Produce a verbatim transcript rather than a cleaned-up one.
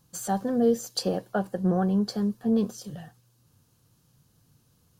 the southernmost tip of the Mornington Peninsula.